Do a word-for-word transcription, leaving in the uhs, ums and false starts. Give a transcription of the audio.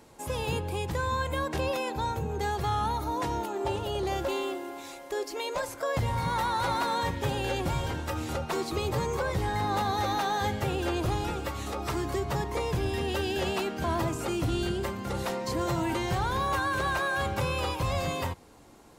थे दोनों के गम दवा होने लगे, तुझ में मुस्कुराते हैं, तुझ में गुनगुनाते हैं, खुद को तेरे पास ही छोड़ आते हैं।